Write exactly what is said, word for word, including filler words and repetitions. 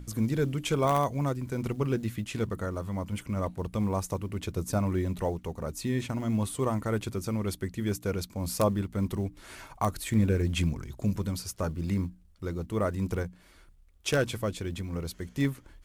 gândire duce la una dintre întrebările dificile pe care le avem atunci când ne raportăm la statutul cetățeanului într-o autocrație, și anume măsura în care cetățeanul respectiv este responsabil pentru acțiunile regimului. Cum putem să stabilim legătura dintre ceea ce face regimul respectiv